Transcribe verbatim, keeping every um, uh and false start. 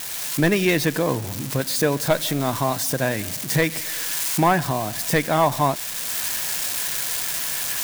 many years ago, but still touching our hearts today. Take my heart, take our heart.